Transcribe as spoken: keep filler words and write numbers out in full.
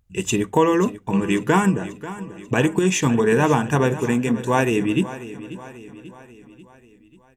ekirikororo omuri Uganda bari kweshongorera abantu abari kurenga emitwaro ebiri